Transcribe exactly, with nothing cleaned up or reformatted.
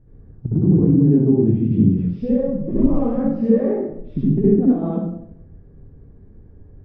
După Iunie douăzeci și cinci. Ce? Ce? Și chestia asta